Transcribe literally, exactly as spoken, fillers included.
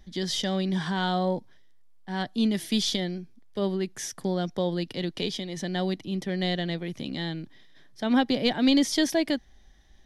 just showing how uh, inefficient public school and public education is, and now with internet and everything. And so I'm happy. I mean, it's just like a